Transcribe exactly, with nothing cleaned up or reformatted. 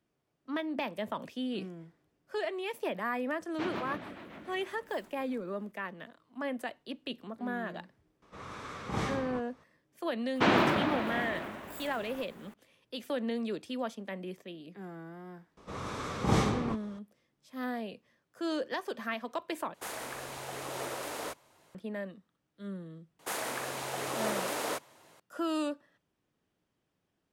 มันแบ่งกันสองที่คืออันนี้เสียดายมากจนรู้สึกว่าเฮ้ยถ้าเกิดแกอยู่รวมกันอ่ะมันจะอีปิกมากๆอ่ะเออส่วนหนึ่งอยู่ที่โมมาที่เราได้เห็นอีกส่วนหนึ่งอยู่ที่วอชิงตันดีซีอ่าอืมใช่คือแล้วสุดท้ายเขาก็ไปสอนที่นั่นอืมคือ